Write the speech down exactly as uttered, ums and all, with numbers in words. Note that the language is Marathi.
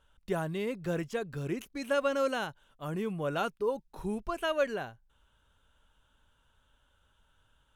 त्याने घरच्या घरीच पिझ्झा बनवला आणि मला तो खूपच आवडला.